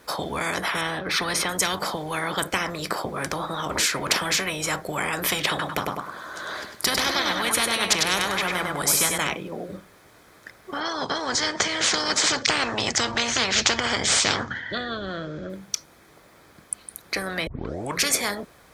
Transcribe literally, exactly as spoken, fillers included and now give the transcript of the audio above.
口味儿，他说香蕉口味儿和大米口味儿都很好吃，我尝试了一下，果然非常棒。就他们还会在那个 gelato 上面抹鲜奶油。哇哦，我之前听说就是大米做冰淇淋是真的很香。嗯，真的没。我之前